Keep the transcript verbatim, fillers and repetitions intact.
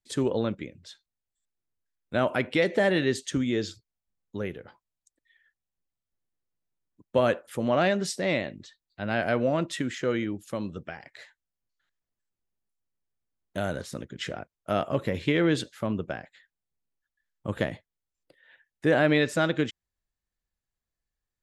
two Olympians. Now, I get that it is two years later. But from what I understand, and I, I want to show you from the back. Uh, that's not a good shot. Uh, okay, here is from the back. Okay. The, I mean, it's not a good